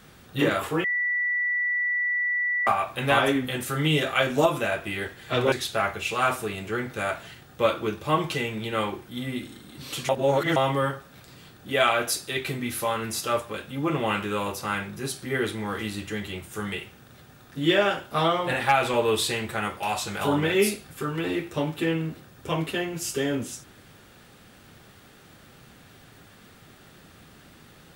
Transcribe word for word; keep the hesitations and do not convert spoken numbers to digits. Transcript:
Yeah. Cream. And that, I, and for me, I love that beer. I love six pack of Schlafly and drink that. But with Pumpkin, you know, you to trouble your summer, yeah, it's it can be fun and stuff, but you wouldn't want to do that all the time. This beer is more easy drinking for me. Yeah, um, and it has all those same kind of awesome elements. For me, for me, Pumpkin, Pumpkin stands.